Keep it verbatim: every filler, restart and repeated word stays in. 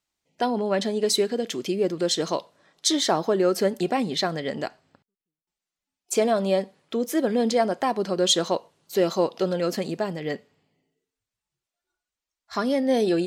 当我们完成一个学科的主题阅读的时候，至少会留存一半以上的人的。前两年读《资本论》这样的大部头的时候，最后都能留存一半的人。行业内有一